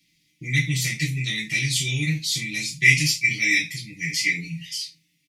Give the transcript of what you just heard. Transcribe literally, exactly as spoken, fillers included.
Una constante fundamental en su obra son las bellas y radiantes mujeres heroínas.